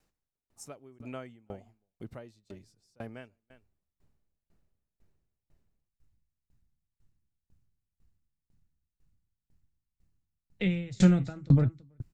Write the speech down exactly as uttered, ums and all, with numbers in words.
so that we would know you more. We praise you, Jesus. Amen. Amen. Eh, yo no tanto porque